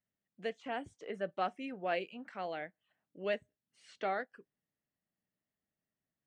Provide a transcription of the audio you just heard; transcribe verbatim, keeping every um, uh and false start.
The chest is a buffy white in color with stark